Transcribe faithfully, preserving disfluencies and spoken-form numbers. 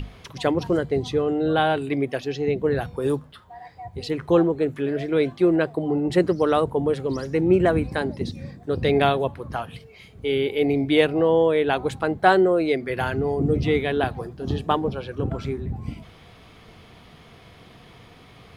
Escuchamos con atención las limitaciones que tienen con el acueducto. Es el colmo que en pleno siglo veintiuno, como un centro poblado como ese, con más de mil habitantes, no tenga agua potable. Eh, en invierno el agua es pantano y en verano no llega el agua, entonces vamos a hacer lo posible.